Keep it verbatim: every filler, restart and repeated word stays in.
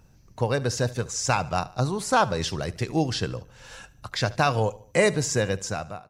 קורא בספר סבא, אז הוא סבא, יש אולי תיאור שלו. כשאתה רואה בסרט סבא...